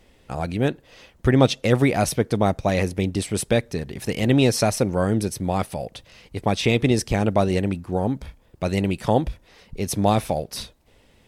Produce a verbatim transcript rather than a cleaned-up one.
argument. Pretty much every aspect of my play has been disrespected. If the enemy assassin roams, it's my fault. If my champion is countered by the enemy gromp, by the enemy comp, it's my fault.